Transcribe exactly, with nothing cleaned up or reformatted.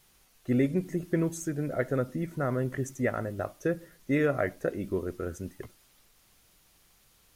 Gelegentlich benutzt sie den Alternativnamen Christiane Latte, der ihr Alter Ego repräsentiert.